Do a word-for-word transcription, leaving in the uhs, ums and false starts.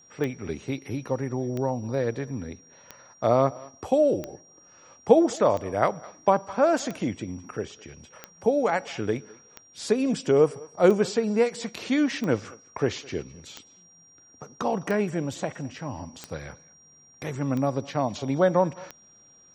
Fleetly. He, he got it all wrong there, didn't he? Uh, Paul. Paul started out by persecuting Christians. Paul actually seems to have overseen the execution of Christians. But God gave him a second chance there. Gave him another chance. And he went on